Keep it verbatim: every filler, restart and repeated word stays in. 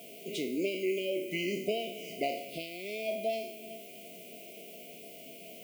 to nominate people that have